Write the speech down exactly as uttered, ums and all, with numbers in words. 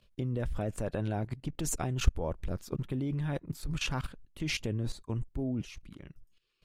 In der Freizeitanlage gibt es einen Sportplatz und Gelegenheiten zum Schach-, Tischtennis- und Bowlspielen.